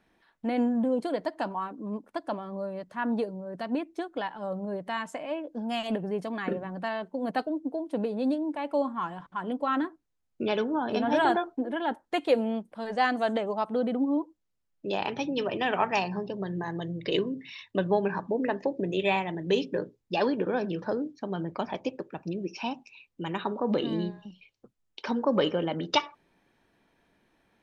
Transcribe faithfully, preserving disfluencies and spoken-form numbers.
nên đưa trước để tất cả mọi tất cả mọi người tham dự, người ta biết trước là ở người ta sẽ nghe được gì trong này, và người ta cũng người ta cũng cũng chuẩn bị như những cái câu hỏi hỏi liên quan á, Dạ đúng rồi, thì em nó thấy rất cái là đó. rất là tiết kiệm thời gian và để cuộc họp đưa đi đúng hướng. Dạ em thấy như vậy nó rõ ràng hơn cho mình, mà mình kiểu mình vô mình học bốn mươi lăm phút, mình đi ra là mình biết được, giải quyết được rất là nhiều thứ, xong rồi mình có thể tiếp tục làm những việc khác mà nó không có bị Ừ. không có bị gọi là bị chắc.